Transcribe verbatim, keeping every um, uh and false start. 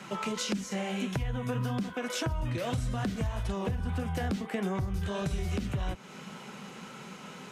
O che ci sei. Ti chiedo perdono per ciò che ho sbagliato, per tutto il tempo che non t'ho dedicato.